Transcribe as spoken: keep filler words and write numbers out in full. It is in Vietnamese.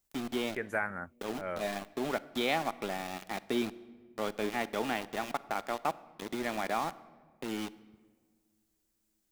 Kiên Giang. Kiên Giang à? Đúng, ờ. là xuống Rạch Giá hoặc là Hà Tiên. Rồi từ hai chỗ này thì ông bắt tàu cao tốc để đi ra ngoài đó. Thì